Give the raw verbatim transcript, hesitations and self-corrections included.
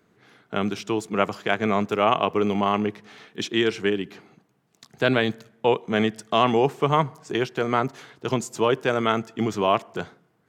Ähm, da stößt man einfach gegeneinander an, aber eine Umarmung ist eher schwierig. Dann, wenn ich, wenn ich die Arme offen habe, das erste Element, dann kommt das zweite Element, ich muss warten.